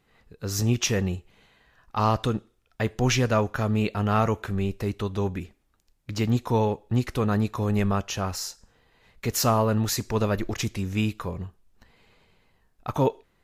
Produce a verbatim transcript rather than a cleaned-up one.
zničení. A to aj požiadavkami a nárokmi tejto doby, kde niko, nikto na nikoho nemá čas, keď sa len musí podávať určitý výkon. Ako